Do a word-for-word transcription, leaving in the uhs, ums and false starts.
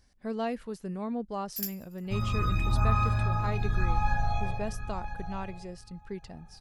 Her life was the normal blossoming of a nature introspective to a high degree, whose best thought could not exist in pretense.